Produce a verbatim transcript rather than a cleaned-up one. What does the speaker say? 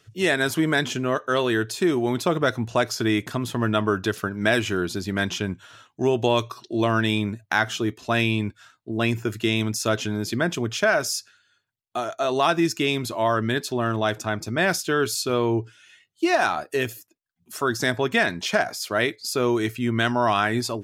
Yeah, and as we mentioned earlier, too, when we talk about complexity, it comes from a number of different measures. As you mentioned, rule book, learning, actually playing, length of game and such. And as you mentioned with chess, uh, a lot of these games are a minute to learn, lifetime to master. So, yeah, if, for example, again, chess, right? So if you memorize a